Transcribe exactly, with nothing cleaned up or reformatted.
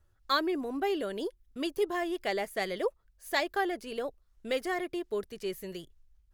ఆమె ముంబైలోని మిథిబాయి కళాశాలలో సైకాలజీలో మెజారిటీ పూర్తి చేసింది.